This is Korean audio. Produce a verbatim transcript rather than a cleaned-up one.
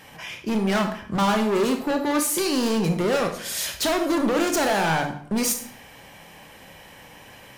일명 My Way 고고 Sing인데요. 전국 노래자랑 미스